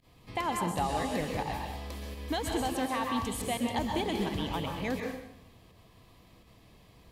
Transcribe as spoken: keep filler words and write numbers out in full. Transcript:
one thousand dollar haircut. Most of us are happy to spend a bit of money on a haircut.